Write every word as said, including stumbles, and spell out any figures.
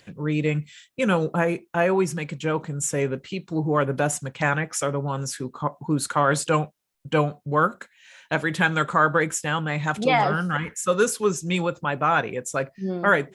reading. You know, I, I always make a joke and say the people who are the best mechanics are the ones who whose cars don't don't work. Every time their car breaks down, they have to yes. learn, right? So this was me with my body. It's like, mm. all right,